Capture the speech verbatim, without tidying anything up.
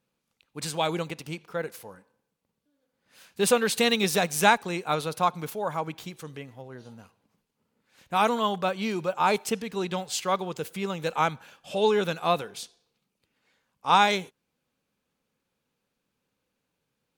which is why we don't get to keep credit for it. This understanding is exactly, as I was talking before, how we keep from being holier than thou. Now, I don't know about you, but I typically don't struggle with the feeling that I'm holier than others. I